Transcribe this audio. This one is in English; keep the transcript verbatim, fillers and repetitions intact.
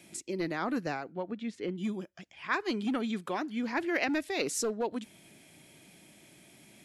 in and out of that, what would you, and you having, you know, you've gone, you have your M F A. So what would you